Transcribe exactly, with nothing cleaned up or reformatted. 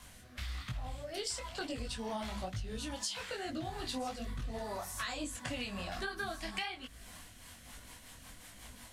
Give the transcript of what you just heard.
어, 일식도 되게 좋아하는 것 같아요. 요즘에 최근에 너무 좋아졌고 아이스크림이요. 저도 닭갈비.